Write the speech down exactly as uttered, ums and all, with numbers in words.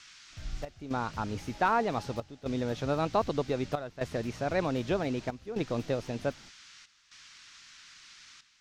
Settima a Miss Italia, ma soprattutto millenovecentottantotto, doppia vittoria al Festival di Sanremo nei giovani, nei campioni, con Teo senza